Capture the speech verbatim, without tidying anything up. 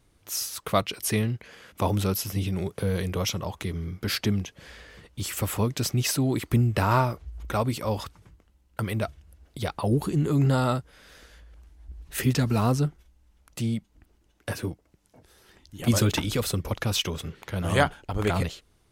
Quatsch erzählen. Warum soll es das nicht in, äh, in Deutschland auch geben? Bestimmt. Ich verfolge das nicht so. Ich bin da, glaube ich, auch am Ende ja auch in irgendeiner Filterblase, die, also, ja, wie sollte ich auf so einen Podcast stoßen? Keine Ahnung. Ja, aber gar nicht.